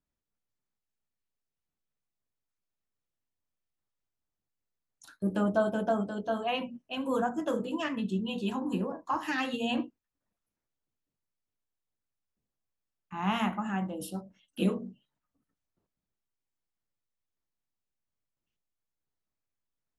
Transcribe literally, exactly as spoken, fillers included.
từ từ từ từ từ từ từ em em vừa nói cái từ tiếng Anh thì chị nghe chị không hiểu, có hai gì em? À, có hai đề xuất kiểu.